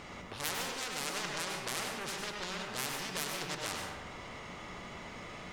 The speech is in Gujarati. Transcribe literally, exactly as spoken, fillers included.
ભારતના નાના ભાઈ બાળકૃષ્ણ પણ ગાંધીવાદી હતા.